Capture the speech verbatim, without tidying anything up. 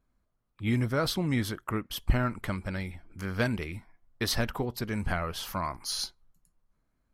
Universal Music Group's parent company, Vivendi, is headquartered in Paris, France.